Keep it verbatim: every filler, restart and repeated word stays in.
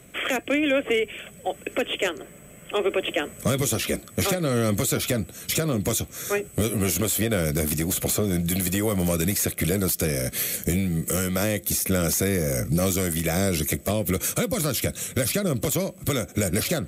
frapper, là, c'est on, pas de chicane. On veut pas de chicane. On veut pas ça chicane. Chicane, ouais. on pas ça chicane. Chicane, on n'aime pas ça. Oui. Je me souviens d'une vidéo, c'est pour ça, d'une vidéo à un moment donné qui circulait, là, c'était une, un maire qui se lançait dans un village, quelque part, puis là, on n'aime pas ça la chicane. La chicane, on n'aime pas ça. Pas la, la, la chicane.